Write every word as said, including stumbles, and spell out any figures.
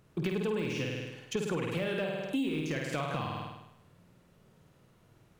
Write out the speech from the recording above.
give a donation. Just go to Canada E H X dot com.